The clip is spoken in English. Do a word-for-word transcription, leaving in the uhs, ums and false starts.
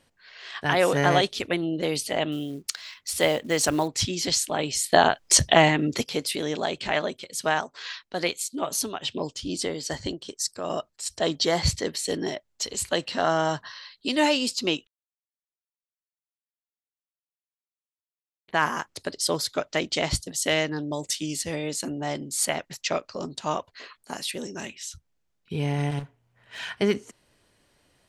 I, I like it when there's um so there's a Malteser slice that um the kids really like. I like it as well, but it's not so much Maltesers. I think it's got digestives in it. It's like a, you know how I used to make that, but it's also got digestives in and Maltesers and then set with chocolate on top. That's really nice. Yeah. And it's